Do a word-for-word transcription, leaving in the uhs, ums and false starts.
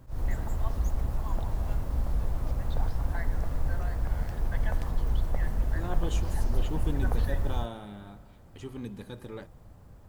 لا، بشوف بشوف ان الدكاترة بشوف ان الدكاترة لا